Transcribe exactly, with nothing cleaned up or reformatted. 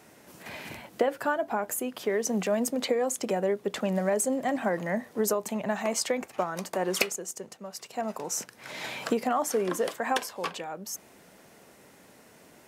DevCon epoxy cures and joins materials together between the resin and hardener, resulting in a high-strength bond that is resistant to most chemicals. You can also use it for household jobs.